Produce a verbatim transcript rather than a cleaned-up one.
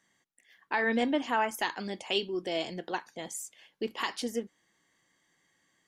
I remembered how I sat on the table there in the blackness, with patches of